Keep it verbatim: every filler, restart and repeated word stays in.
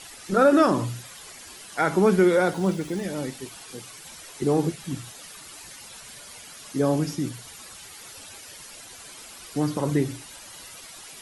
Non, non, non. Ah, comment je le, ah, comment je le connais? Ah, ok. Ouais. Il est en Russie. Il est en Russie. Commence par B.